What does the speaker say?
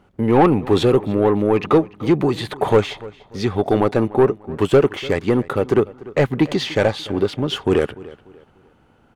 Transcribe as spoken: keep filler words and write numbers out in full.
میون بزرگ مول موج گو یہ بوزتھ خوش زِ حکومتن کوٚر بزرگ شہرین خٲطرٕ ایف ڈی کِس شرح سوٗدس منٛز ہُرٮ۪ر۔